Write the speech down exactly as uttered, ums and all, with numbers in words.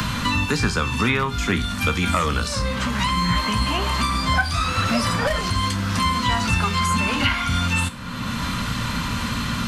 This is a real treat for the owners. Where's the driver's gone to sleep?